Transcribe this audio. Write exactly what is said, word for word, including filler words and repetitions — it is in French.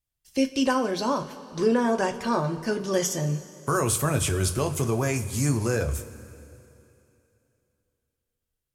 fifty dollars off. Blue Nile dot com, code LISTEN. Burrow's furniture is built for the way you live.